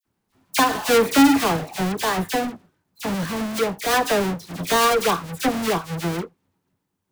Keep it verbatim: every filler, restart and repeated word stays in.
八號風球好大風，重慶陸家道而家橫風橫雨